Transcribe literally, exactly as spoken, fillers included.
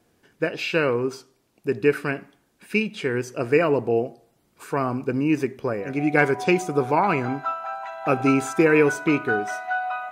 that shows the different features available from the music player. I'll give you guys a taste of the volume of these stereo speakers.